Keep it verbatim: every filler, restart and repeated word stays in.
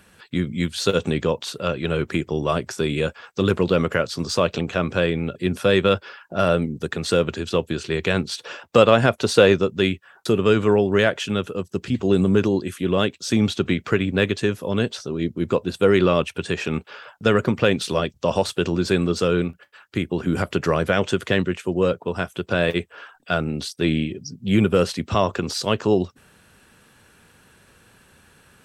You, you've certainly got, uh, you know, people like the uh, the Liberal Democrats and the cycling campaign in favour, um, the Conservatives obviously against. But I have to say that the sort of overall reaction of, of the people in the middle, if you like, seems to be pretty negative on it. So we, we've got this very large petition. There are complaints like the hospital is in the zone. People who have to drive out of Cambridge for work will have to pay. And the University Park and Cycle